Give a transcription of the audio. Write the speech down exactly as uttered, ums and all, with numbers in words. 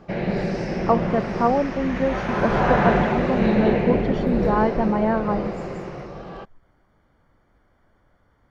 Auf der Pfaueninsel steht das für Arturen im neugotischen Saal der Meierei.